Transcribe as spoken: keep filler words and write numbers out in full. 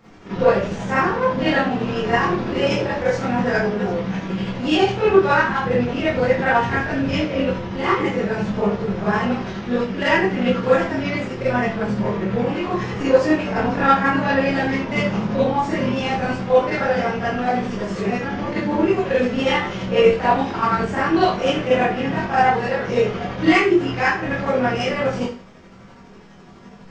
actualizada de la movilidad de las personas de la comuna. Y esto nos va a permitir poder trabajar también en los planes de transporte urbano, los planes de mejorar también el sistema de transporte público, situación que estamos trabajando paralelamente cómo hacer línea de transporte para levantar nuevas licitaciones de transporte público, pero hoy día eh, estamos avanzando en herramientas para poder eh, planificar de mejor manera los